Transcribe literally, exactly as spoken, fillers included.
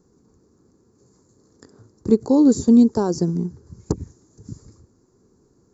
приколы с унитазами